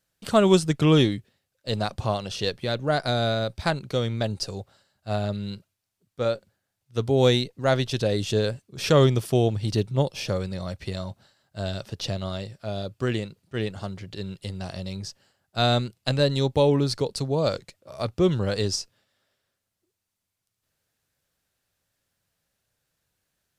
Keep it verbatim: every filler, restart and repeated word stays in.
he kind of was the glue in that partnership. You had Ra uh, Pant going mental, um, but the boy Ravi Jadeja showing the form he did not show in the I P L uh, for Chennai. Uh, brilliant, brilliant hundred in in that innings. Um, and then your bowlers got to work. Uh, Bumrah is